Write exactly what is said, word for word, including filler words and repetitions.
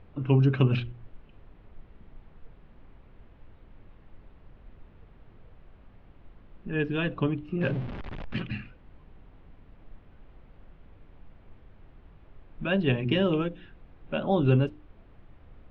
Atomcu kalır. Evet, gayet komikti ya. Bence yani genel olarak ben on üzerinden